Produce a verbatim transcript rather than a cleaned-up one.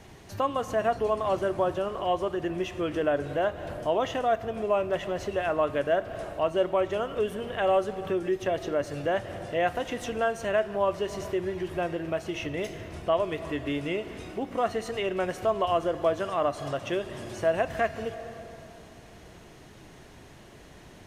Ermənistanla sərhəd olan Azərbaycanın azad edilmiş bölgələrində hava şəraitinin mülayimləşməsi ilə əlaqədar Azərbaycanın özünün ərazi bütövlüyü çərçivəsində həyata keçirilən sərhəd mühafizə sisteminin gücləndirilməsi işini davam etdirdiyini, bu prosesin Ermənistanla Azərbaycan arasındakı sərhəd xəttini